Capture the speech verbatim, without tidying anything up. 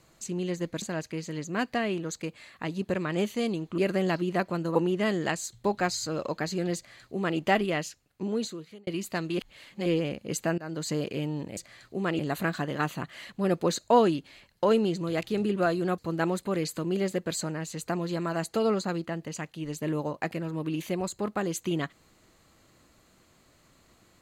y miles de personas a las que se les mata y los que allí permanecen, incluso pierden la vida cuando comidan, las pocas uh, ocasiones humanitarias muy sui generis también eh, están dándose en, en la Franja de Gaza. Bueno, pues hoy, hoy mismo y aquí en Bilbao hay una, pondamos por esto, miles de personas, estamos llamadas, todos los habitantes aquí, desde luego, a que nos movilicemos por Palestina.